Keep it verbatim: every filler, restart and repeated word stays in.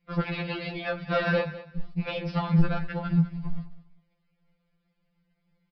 Running in any of the main songs of Act one.